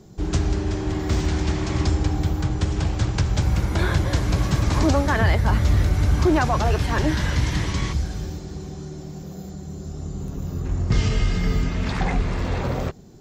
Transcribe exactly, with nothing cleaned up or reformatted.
คุณต้องการอะไรคะคุณอยากบอกอะไรกับฉัน